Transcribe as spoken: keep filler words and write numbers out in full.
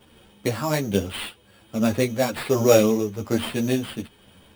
behind us. And I think that's the role of the Christian Institute.